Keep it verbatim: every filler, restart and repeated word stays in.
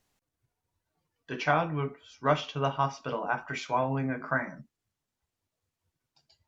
The child was rushed to the hospital after swallowing a crayon.